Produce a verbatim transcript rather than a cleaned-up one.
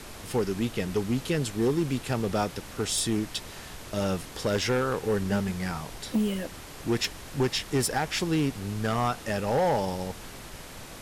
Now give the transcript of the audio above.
for the weekend. The weekends really become about the pursuit of pleasure or numbing out. Yeah. Which which is actually not at all